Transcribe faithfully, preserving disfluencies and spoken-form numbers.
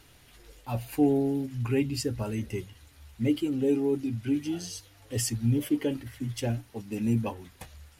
are full-grade separated, making railroad bridges a significant feature of the neighborhood.